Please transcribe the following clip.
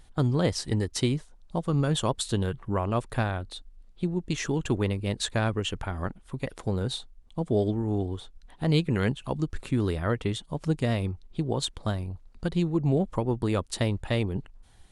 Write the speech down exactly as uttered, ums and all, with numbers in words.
unless in the teeth of a most obstinate run of cards. He would be sure to win against Scarborough's apparent forgetfulness of all rules, and ignorance of the peculiarities of the game he was playing, but he would more probably obtain payment